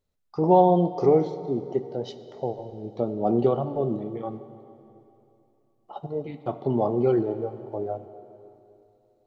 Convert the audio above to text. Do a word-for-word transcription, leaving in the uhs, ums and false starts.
그건 그럴 수도 있겠다 싶어. 일단 완결 한 번 내면, 한 개 작품 완결 내면 거의 한